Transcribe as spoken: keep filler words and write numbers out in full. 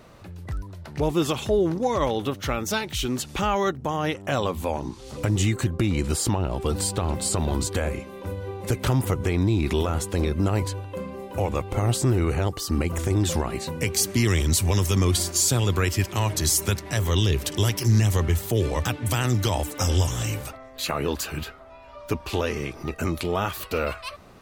Well, there's a whole world of transactions powered by Elavon. And you could be the smile that starts someone's day, the comfort they need lasting at night, or the person who helps make things right. Experience one of the most celebrated artists that ever lived like never before at Van Gogh Alive. Childhood, the playing and laughter,